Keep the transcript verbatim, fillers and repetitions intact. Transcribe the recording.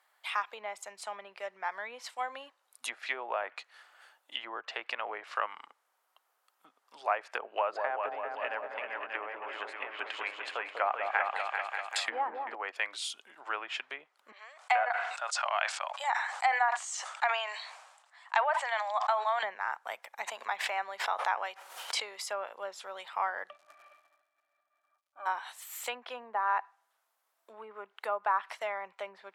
happiness and so many good memories for me. Do you feel like you were taken away from life that was what, happening what, what, and everything you were doing was just in between until you got back to yeah, yeah. the way things really should be? Mm-hmm. And that, that's how I felt. Yeah, and that's, I mean, I wasn't al- alone in that. Like, I think my family felt that way too, so it was really hard. Uh, thinking that we would go back there and things would